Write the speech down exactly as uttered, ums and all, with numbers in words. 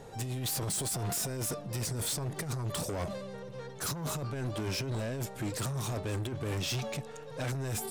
dix-huit cent soixante-seize à dix-neuf cent quarante-trois. Grand rabbin de Genève puis grand rabbin de Belgique, Ernest